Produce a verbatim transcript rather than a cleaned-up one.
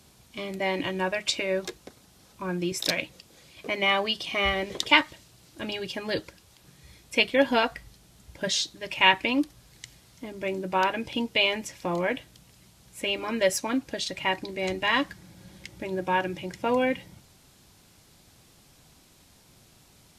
and then another two on these three. And now we can cap, I mean we can loop. Take your hook, push the capping, and bring the bottom pink bands forward. Same on this one, push the capping band back, bring the bottom pink forward,